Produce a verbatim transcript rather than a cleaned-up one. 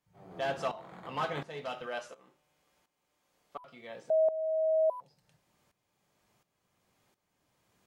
That's all. I'm not going to tell you about the rest of them. Fuck you guys.